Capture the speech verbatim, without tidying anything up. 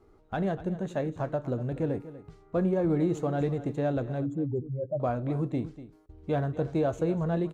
आणि अत्यंत शाही थाटात लग्न केलंय। पण यावेळी सोनालीने तिच्या या लग्नाविषयी गोपनीयता बाळगली होती। यानंतर ती असंही म्हणाली